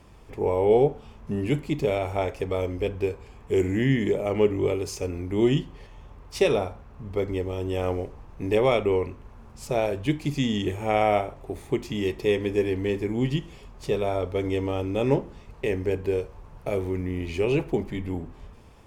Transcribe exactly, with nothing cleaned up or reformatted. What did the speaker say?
trois o jokkita ha keɓa bedda rue Amadou Alassane Ndoye cela bangue ma ñaamo ndewa ɗon sa jokkiti ha ko foti e temedere métre uji cela bangue ma nano e bedda avenue Georges Pompidou